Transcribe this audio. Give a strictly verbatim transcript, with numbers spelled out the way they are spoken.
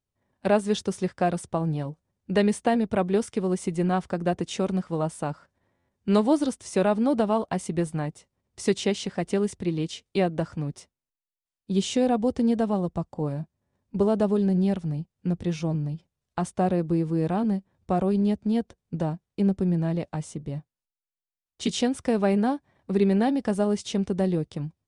Разве что слегка располнел, да местами проблескивала седина в когда-то черных волосах. Но возраст все равно давал о себе знать, все чаще хотелось прилечь и отдохнуть. Еще и работа не давала покоя, была довольно нервной, напряженной, а старые боевые раны порой нет-нет, да, и напоминали о себе. Чеченская война временами казалась чем-то далеким,